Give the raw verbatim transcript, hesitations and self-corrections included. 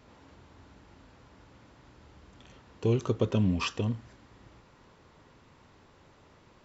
только потому что